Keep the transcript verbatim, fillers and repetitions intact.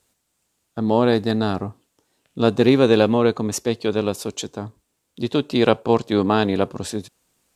Amore e denaro. La deriva dell'amore come specchio della società. Di tutti i rapporti umani la prostituzione